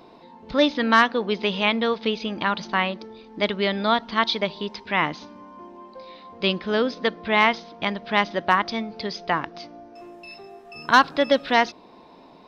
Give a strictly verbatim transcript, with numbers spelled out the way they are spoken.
Place the mug with the handle facing outside that will not touch the heat press. Then close the press and press the button to start. After the press,